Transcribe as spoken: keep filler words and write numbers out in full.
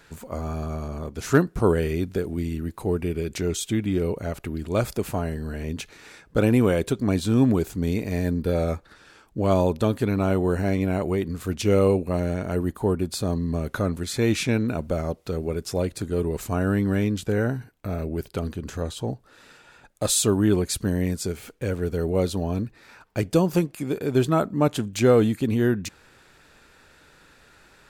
uh, the shrimp parade that we recorded at Joe's studio after we left the firing range. But anyway, I took my Zoom with me, and uh, while Duncan and I were hanging out waiting for Joe, I, I recorded some uh, conversation about uh, what it's like to go to a firing range there uh, with Duncan Trussell. A surreal experience, if ever there was one. I don't think th- there's not much of Joe. You can hear